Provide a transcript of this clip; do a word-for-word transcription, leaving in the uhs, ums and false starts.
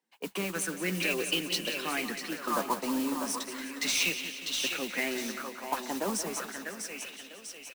It gave us a window into the kind of people that were being used to ship the cocaine back in those days.